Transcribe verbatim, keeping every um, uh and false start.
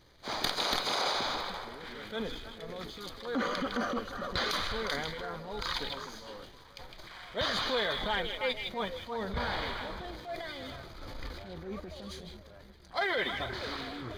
Finish. Unload so clear. Clear. Hand down hold six. Red is clear. Time eight point four nine. eight point four nine. Are you ready?